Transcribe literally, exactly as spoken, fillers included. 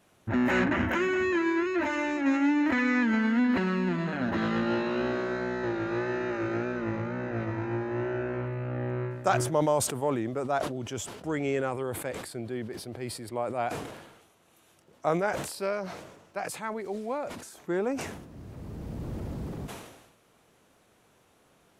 That's my master volume, but that will just bring in other effects and do bits and pieces like that. And that's, uh, that's how it all works, really.